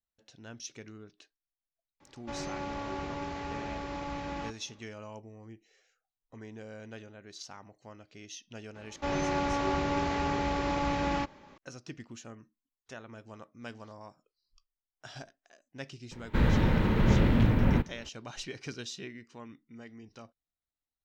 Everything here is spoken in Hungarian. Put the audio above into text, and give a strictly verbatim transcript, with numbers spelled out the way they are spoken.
Nem sikerült túlszállni. Ez is egy olyan album, ami, amin nagyon erős számok vannak, és nagyon erős koncepció. Ez a tipikusan tényleg megvan a, megvan a nekik is megvan a teljesen másfél közösségük van meg, mint a